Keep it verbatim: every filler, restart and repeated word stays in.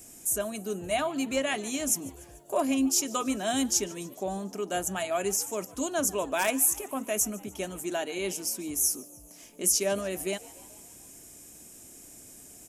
e do neoliberalismo, corrente dominante no encontro das maiores fortunas globais que acontece no pequeno vilarejo suíço. Este ano o evento